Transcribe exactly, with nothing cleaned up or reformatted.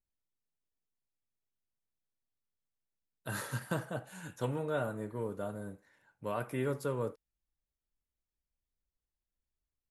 전문가는 아니고 나는 뭐 악기 이것저것